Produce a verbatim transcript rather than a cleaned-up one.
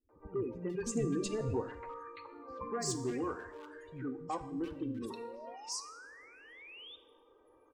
Faith Entertainment Network, spreading the word through uplifting movies.